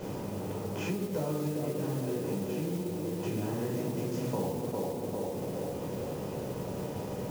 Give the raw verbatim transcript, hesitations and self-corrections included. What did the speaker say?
two thousand eight hundred three to nine hundred eighty-four.